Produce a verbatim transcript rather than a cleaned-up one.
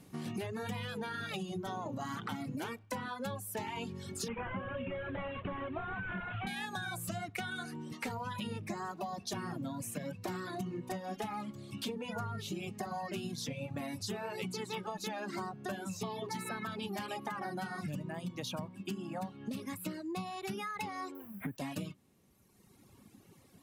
眠れないのはあなたのせい。違う夢かもありますか。可愛いかぼちゃのスタンプで君を一人占めじゅういちじごじゅうはっぷん。王子様になれたらな。なれないんでしょ。いいよ。目が覚める夜二人